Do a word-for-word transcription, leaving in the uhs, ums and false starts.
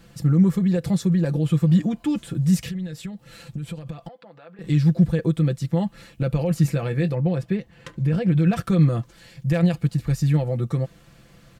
L'homophobie, la transphobie, la grossophobie ou toute discrimination ne sera pas entendable et je vous couperai automatiquement la parole si cela arrivait dans le bon respect des règles de l'Arcom. Dernière petite précision avant de commencer.